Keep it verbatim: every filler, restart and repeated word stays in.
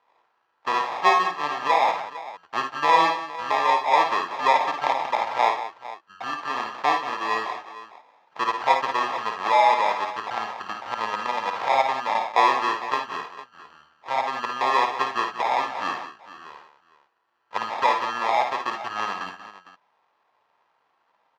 But according to Iran, with no moreover, she also talks about how deeply important it is for the cultivation of raw August attempts to becoming a man, of having that older figure, having the moral figure guide you. And so in the African community,